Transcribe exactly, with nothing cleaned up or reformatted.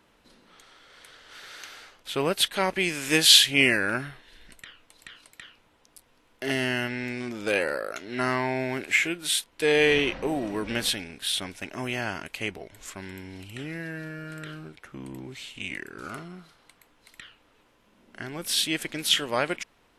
So let's copy this here. And there. Now it should stay... Oh, we're missing something. Oh yeah, a cable. From here to here. And let's see if it can survive a...